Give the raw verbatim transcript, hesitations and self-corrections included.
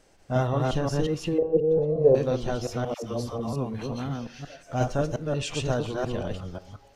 در حال کسایی که توی این وبلاگ هستن داستان ها رو میخونن قطعا عشق رو تجربه کردن.